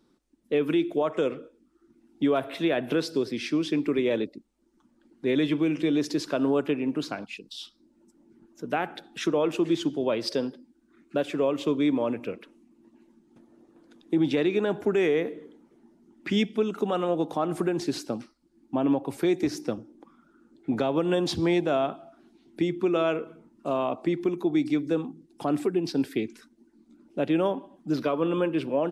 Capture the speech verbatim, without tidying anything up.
every quarter, you actually address those issues into reality. The eligibility list is converted into sanctions. So that should also be supervised and that should also be monitored. Ivi jariginapude people ku manam oka confidence istam, manam oka faith istam. Governance meeda people are uh, people ku we give them confidence and faith that, you know, this government is want